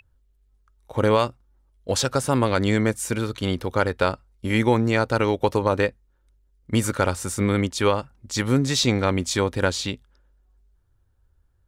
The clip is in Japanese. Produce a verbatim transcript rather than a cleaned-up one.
これはお釈迦様が入滅するときに説かれた遺言にあたるお言葉で、自ら進む道は自分自身が道を照らし、